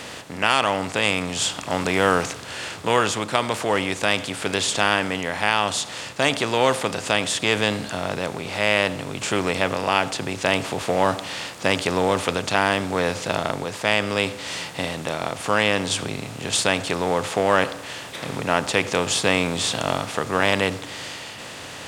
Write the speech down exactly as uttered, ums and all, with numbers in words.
not on things on the earth. Lord, as we come before you, thank you for this time in your house. Thank you, Lord, for the Thanksgiving uh, that we had. We truly have a lot to be thankful for. Thank you, Lord, for the time with uh, with family and uh, friends. We just thank you, Lord, for it. And we not take those things uh, for granted.